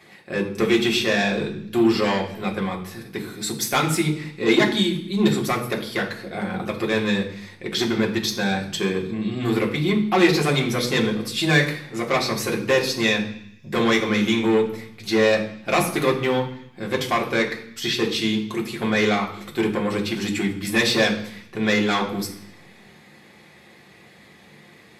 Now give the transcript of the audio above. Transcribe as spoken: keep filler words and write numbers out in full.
Dowiecie się dużo na temat tych substancji, jak i innych substancji, takich jak adaptogeny, grzyby medyczne czy nutropili. Ale jeszcze zanim zaczniemy odcinek, zapraszam serdecznie do mojego mailingu, gdzie raz w tygodniu, we czwartek, przyślę Ci krótkiego maila, który pomoże Ci w życiu i w biznesie. Ten mail na ogół